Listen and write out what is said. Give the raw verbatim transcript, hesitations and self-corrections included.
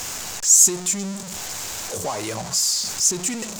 C'est une croyance, c'est une